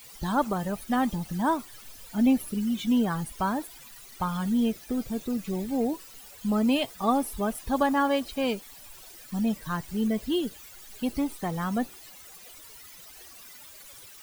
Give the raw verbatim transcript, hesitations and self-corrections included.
બધા બરફના ઢગલા અને ફ્રીજની આસપાસ પાણી એકઠું થતું જોવું મને અસ્વસ્થ બનાવે છે. મને ખાતરી નથી કે તે સલામત